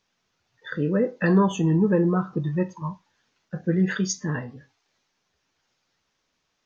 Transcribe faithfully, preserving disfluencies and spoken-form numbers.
Freeway annonce une nouvelle marque de vêtements appelée Freestyle.